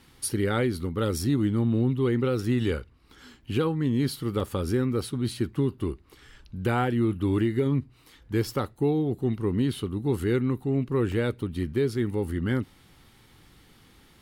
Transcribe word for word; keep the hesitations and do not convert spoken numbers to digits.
industriais no Brasil e no mundo em Brasília. Já o ministro da Fazenda substituto, Dário Durigan, destacou o compromisso do governo com um projeto de desenvolvimento